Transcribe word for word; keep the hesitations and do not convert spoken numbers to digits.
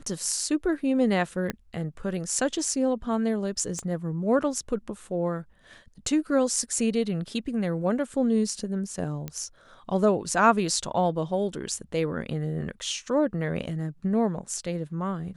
of superhuman effort and putting such a seal upon their lips as never mortals put before, the two girls succeeded in keeping their wonderful news to themselves, although it was obvious to all beholders that they were in an extraordinary and abnormal state of mind.